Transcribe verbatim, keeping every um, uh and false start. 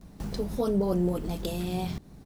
ทุกคนบ่นหมดแหละแก